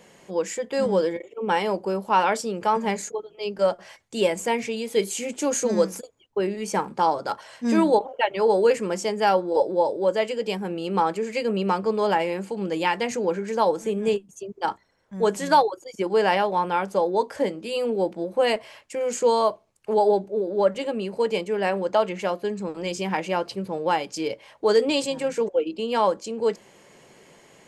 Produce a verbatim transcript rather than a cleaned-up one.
我是对我嗯的人生蛮有规划的，而且你刚才嗯说的那个点三十一岁，其实就是我嗯自己会预想到的，就是嗯我会感觉我为什么现在我我我在这个点很迷茫，就是这个迷茫更多来源于父母的压，但是我是知道我自己内嗯心的，我知道嗯我自己未来要往哪儿走，我肯定我不会就是说。我我我我这个迷惑点就是来，我到底是要遵从内心，还是要听从外界？我的内心就嗯是我一定要经过。